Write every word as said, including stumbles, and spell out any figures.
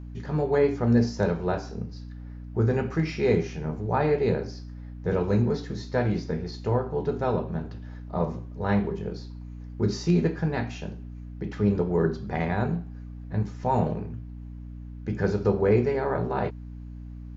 you come away from this set of lessons with an appreciation of why it is that a linguist who studies the historical development of languages would see the connection between the words ban and phone because of the way they are alike